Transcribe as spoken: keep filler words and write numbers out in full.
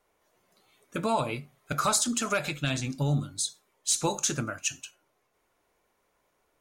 The boy, accustomed to recognizing omens, spoke to the merchant.